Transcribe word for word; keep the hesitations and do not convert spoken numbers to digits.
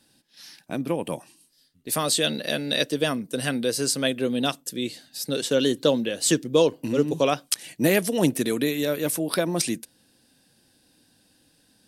En bra dag. Det fanns ju en, en, ett event, en händelse som ägde rum i natt. Vi snurrade lite om det. Super Bowl, var mm. du på att kolla? Nej, jag var inte det och det, jag, jag får skämmas lite.